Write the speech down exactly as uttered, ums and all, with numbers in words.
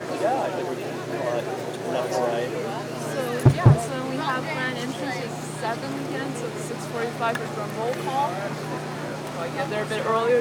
Yeah, I think we're enough variety. So yeah, so we have grand entrance at seven again, so it's six forty-five for drum roll call. So I get there a bit earlier.